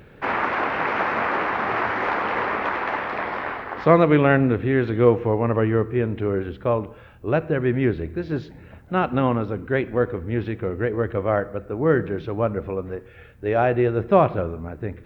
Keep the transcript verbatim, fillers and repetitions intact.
A song that we learned a few years ago for one of our European tours is called Let There Be Music. This is not known as a great work of music or a great work of art, but the words are so wonderful, and the, the idea, the thought of them, I think,